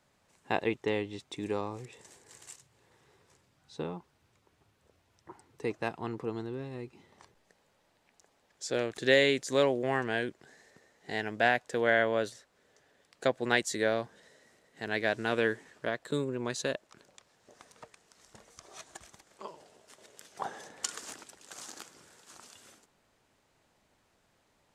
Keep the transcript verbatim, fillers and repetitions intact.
That right there, just two dollars. So, take that one, put them in the bag. So today it's a little warm out, and I'm back to where I was a couple nights ago, and I got another raccoon in my set. Oh.